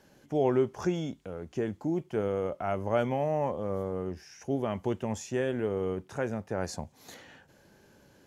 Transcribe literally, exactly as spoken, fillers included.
Pour le prix euh, qu'elle coûte, euh, a vraiment, euh, je trouve, un potentiel euh, très intéressant.